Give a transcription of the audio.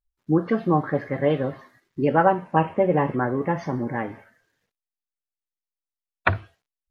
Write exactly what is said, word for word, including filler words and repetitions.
Muchos monjes guerreros llevaban parte de la armadura samurái.